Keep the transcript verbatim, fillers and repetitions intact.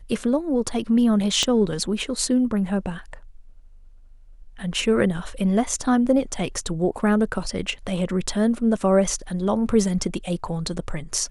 If Long will take me on his shoulders, we shall soon bring her back." And sure enough, in less time than it takes to walk round a cottage, they had returned from the forest, and Long presented the acorn to the prince.